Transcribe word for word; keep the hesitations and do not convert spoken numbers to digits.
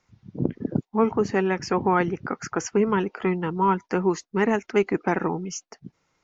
Olgu selleks ohuallikaks kas võimalik rünne maalt, õhust, merelt või küberruumist.